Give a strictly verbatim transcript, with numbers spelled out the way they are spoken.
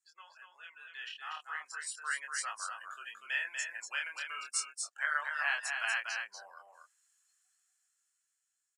Seasonal and limited edition offerings in spring and summer, including men's and women's boots, apparel, hats, bags, and more.